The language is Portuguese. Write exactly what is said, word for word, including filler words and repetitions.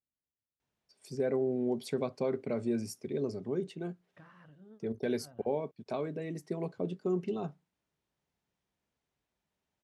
Fizeram um observatório para ver as estrelas à noite, né? Tem um Caramba! telescópio e tal, e daí eles têm um local de camping lá.